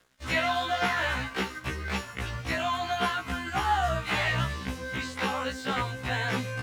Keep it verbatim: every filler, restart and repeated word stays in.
Get on the line, get on the line for love, yeah. We started something.